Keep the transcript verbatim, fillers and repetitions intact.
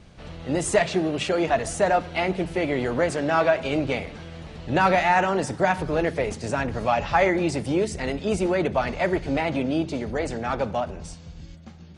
In this section, we will show you how to set up and configure your Razer Naga in-game. The Naga add-on is a graphical interface designed to provide higher ease of use and an easy way to bind every command you need to your Razer Naga buttons.